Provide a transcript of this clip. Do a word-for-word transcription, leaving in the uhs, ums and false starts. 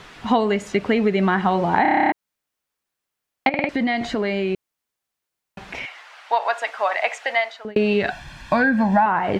holistically within my whole life. Exponentially, what what's it called? Exponentially override